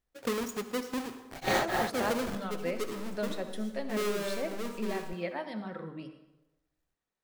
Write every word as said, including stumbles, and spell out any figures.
Al costat, nord-est, d'on s'ajunten el Roser i la riera de Malrubí.